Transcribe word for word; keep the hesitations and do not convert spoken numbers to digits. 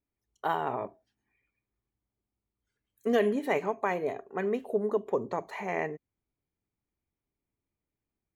เอ่อเงินที่ใส่เข้าไปเนี่ยมันไม่คุ้มกับผลตอบแทน